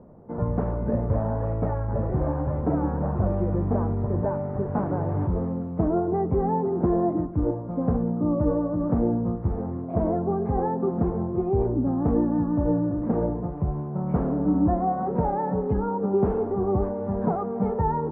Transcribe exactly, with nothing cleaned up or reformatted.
한계를 닿지 닿지 않아요. 떠나가는 발을 붙잡고 애원하고 싶지만 그만한 용기도 없을